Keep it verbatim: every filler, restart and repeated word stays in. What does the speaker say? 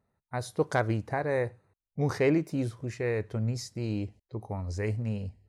از تو قوی تره، اون خیلی تیزهوشه، تو نیستی، تو کند ذهنی.